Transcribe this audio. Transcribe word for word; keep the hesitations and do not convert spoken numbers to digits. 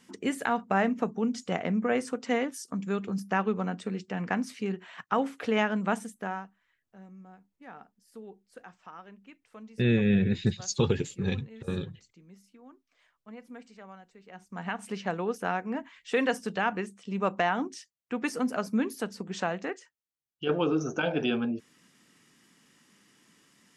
ist auch beim Verbund der Embrace Hotels und wird uns darüber natürlich dann ganz viel aufklären, was es da ähm, ja, so zu erfahren gibt von diesem mm, Verbund, was die Vision ist und die Mission. Und jetzt möchte ich aber natürlich erstmal herzlich Hallo sagen. Schön, dass du da bist, lieber Bernd. Du bist uns aus Münster zugeschaltet. Jawohl, so ist es. Danke dir, Manni.